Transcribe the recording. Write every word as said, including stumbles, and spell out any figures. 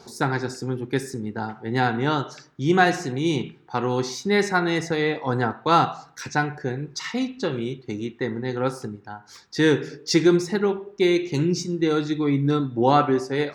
묵상하셨으면 좋겠습니다. 왜냐하면 이 말씀이 바로 시내산에서의 언약과 가장 큰 차이점이 되기 때문에 그렇습니다. 즉 지금 새롭게 갱신되어지고 있는 모압에서의